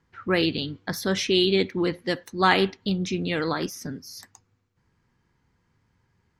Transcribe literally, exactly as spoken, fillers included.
rating associated with the flight engineer license.